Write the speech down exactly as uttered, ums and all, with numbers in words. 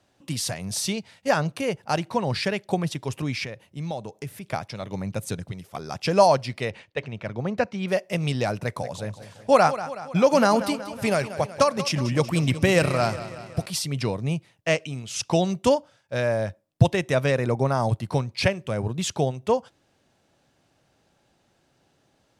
i sensi e anche a riconoscere come si costruisce in modo efficace un'argomentazione, quindi fallacie logiche, tecniche argomentative e mille altre cose. Ora, Logonauti fino al quattordici luglio, quindi per pochissimi giorni, è in sconto. Eh, potete avere Logonauti con cento euro di sconto.